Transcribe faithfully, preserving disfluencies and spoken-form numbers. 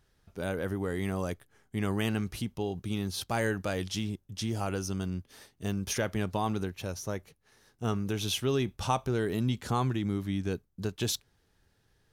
everywhere, you know, like, you know, random people being inspired by G- jihadism and, and strapping a bomb to their chest. Like, um, there's this really popular indie comedy movie that, that just